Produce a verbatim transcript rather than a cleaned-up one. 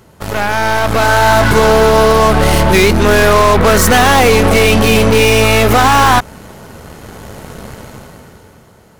Прабабу, ведь мы оба знаем, деньги не важны.